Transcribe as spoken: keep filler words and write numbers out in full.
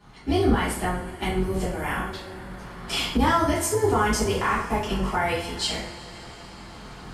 minimize them, and move them around. Now let's move on to the ACPAC inquiry feature.